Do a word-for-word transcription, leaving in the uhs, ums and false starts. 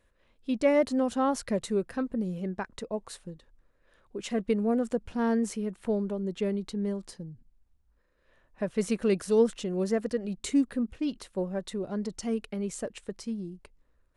He dared not ask her to accompany him back to Oxford, which had been one of the plans he had formed on the journey to Milton. Her physical exhaustion was evidently too complete for her to undertake any such fatigue.